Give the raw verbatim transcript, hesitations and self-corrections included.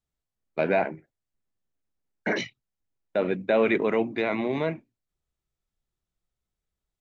بدأنا. طب الدوري أوروبي عموما؟